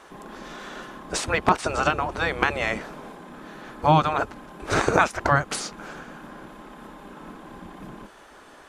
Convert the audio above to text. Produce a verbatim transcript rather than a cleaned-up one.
There's so many buttons, I don't know what to do. Menu. Oh, don't let... That's the grips.